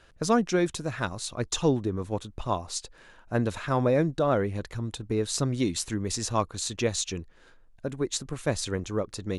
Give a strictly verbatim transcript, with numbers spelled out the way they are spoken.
As I drove to the house, I told him of what had passed, and of how my own diary had come to be of some use through Missus Harker's suggestion, at which the Professor interrupted me.